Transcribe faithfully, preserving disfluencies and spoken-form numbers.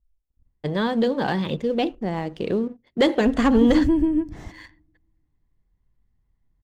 Nó đứng ở hạng thứ bét là kiểu đến quan tâm đó.